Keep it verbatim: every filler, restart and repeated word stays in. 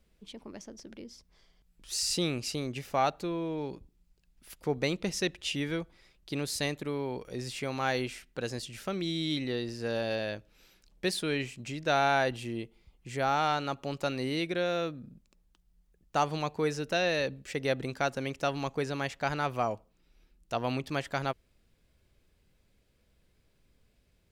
A gente tinha conversado sobre isso. Sim, sim. De fato, ficou bem perceptível que no centro existiam mais presença de famílias, é, pessoas de idade. Já na Ponta Negra, tava uma coisa, até cheguei a brincar também, que tava uma coisa mais carnaval. Tava muito mais carnaval.